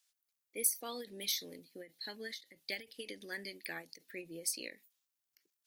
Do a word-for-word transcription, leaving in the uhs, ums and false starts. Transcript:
This followed Michelin, who had published a dedicated London guide the previous year.